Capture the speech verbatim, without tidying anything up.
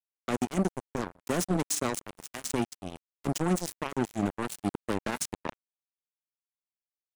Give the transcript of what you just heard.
By the end of the film, Desmond excels at his S A T and joins his father's university to play basketball.